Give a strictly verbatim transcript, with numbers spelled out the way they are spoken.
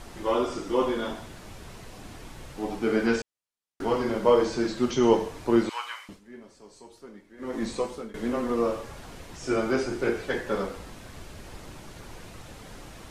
dvadeset godina, od devedesete godine, bavi se isključivo proizvodnjom vina sa sopstvenih vina i sopstvenih vinograda, sedamdeset pet hektara